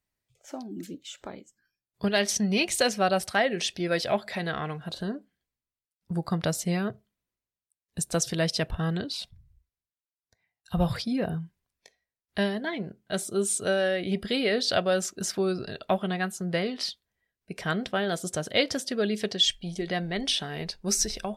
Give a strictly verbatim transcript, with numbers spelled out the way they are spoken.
Zong Sie Speisen. Und als nächstes war das Treidelspiel, weil ich auch keine Ahnung hatte. Wo kommt das her? Ist das vielleicht japanisch? Aber auch hier. Äh, nein, es ist äh, hebräisch, aber es ist wohl auch in der ganzen Welt bekannt, weil das ist das älteste überlieferte Spiel der Menschheit. Wusste ich auch